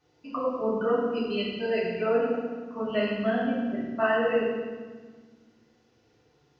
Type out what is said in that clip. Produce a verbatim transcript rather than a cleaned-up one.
Un rompimiento de gloria con la imagen del Padre.